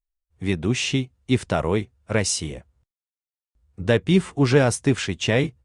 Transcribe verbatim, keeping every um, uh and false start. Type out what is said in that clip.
Ведущий и второй – Россия. Допив уже остывший чай,